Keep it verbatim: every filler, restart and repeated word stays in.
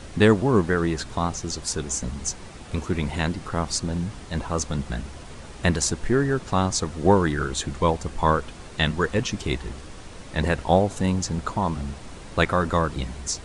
There were various classes of citizens, including handicraftsmen and husbandmen, and a superior class of warriors who dwelt apart and were educated, and had all things in common, like our guardians.